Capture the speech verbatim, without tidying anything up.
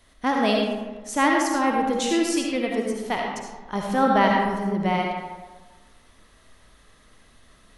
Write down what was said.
At length, satisfied with the true secret of its effect, I fell back within the bag.